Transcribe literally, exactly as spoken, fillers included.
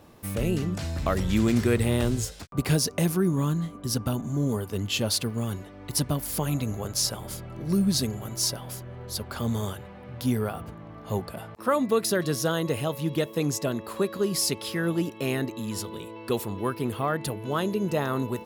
Fame, are you in good hands? Because every run is about more than just a run. It's about finding oneself, losing oneself. So come on, gear up, Hoka. Chromebooks are designed to help you get things done quickly, securely, and easily. Go from working hard to winding down with